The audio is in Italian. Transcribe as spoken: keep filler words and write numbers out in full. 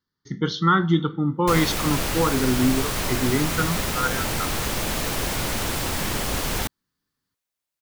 Questi personaggi dopo un po' escono fuori dal libro e diventano la realtà.